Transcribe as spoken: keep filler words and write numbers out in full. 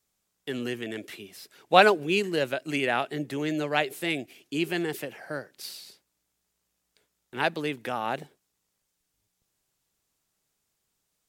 in living in peace? Why don't we live lead out in doing the right thing, even if it hurts? And I believe God